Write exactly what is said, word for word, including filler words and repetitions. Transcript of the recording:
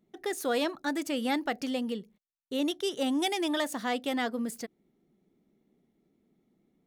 നിങ്ങൾക്ക് സ്വയം അത് ചെയ്യാൻ പറ്റില്ലെങ്കിൽ എനിക്ക് എങ്ങനെ നിങ്ങളെ സഹായിക്കാനാകും, മിസ്റ്റർ